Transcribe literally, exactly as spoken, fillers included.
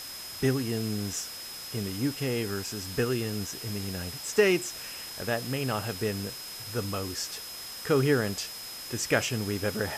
billions in the U K versus billions in the United States. That may not have been the most coherent discussion we've ever